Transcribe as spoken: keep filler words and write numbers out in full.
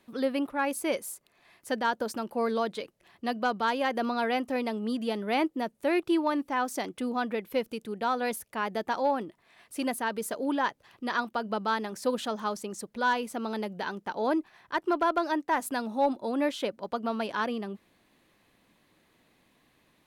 living crisis. Sa datos ng CoreLogic, nagbabayad ang mga renter ng median rent na thirty-one thousand two hundred fifty-two dollars kada taon. Sinasabi sa ulat na ang pagbaba ng social housing supply sa mga nagdaang taon at mababang antas ng home ownership o pagmamay-ari ng